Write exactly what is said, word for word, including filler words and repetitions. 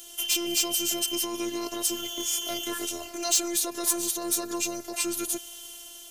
Czy miesiące Związku Zawodowego Pracowników N K W T. Nasze miejsca pracy zostały zagrożone poprzez decyzję